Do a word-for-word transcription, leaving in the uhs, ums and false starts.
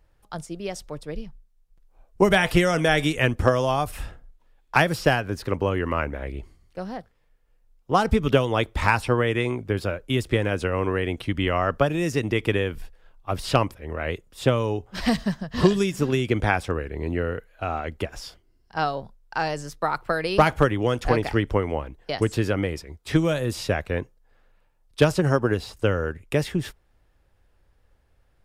on C B S Sports Radio. We're back here on Maggie and Perloff. I have a stat that's going to blow your mind, Maggie. Go ahead. A lot of people don't like passer rating. There's a E S P N has their own rating, Q B R, but it is indicative of something, right? So who leads the league in passer rating in your uh, guess? Oh, uh, is this Brock Purdy? Brock Purdy, one twenty-three point one, okay. Yes. Which is amazing. Tua is second. Justin Herbert is third. Guess who's